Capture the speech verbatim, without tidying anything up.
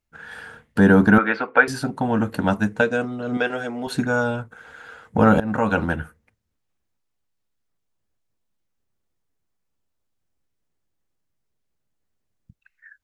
Pero creo que esos países son como los que más destacan, al menos en música, bueno, en rock al menos.